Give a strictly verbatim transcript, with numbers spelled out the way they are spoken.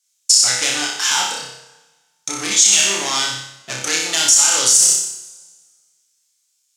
are gonna happen. But reaching everyone and breaking down silos